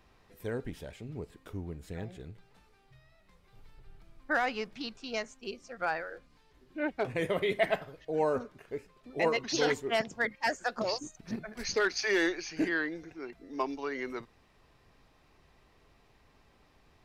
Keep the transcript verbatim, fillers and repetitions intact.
therapy session with Ku and Sanchin. For all you P T S D survivors. Oh, yeah. Or, or and the T stands for testicles. We start see, hearing like mumbling in the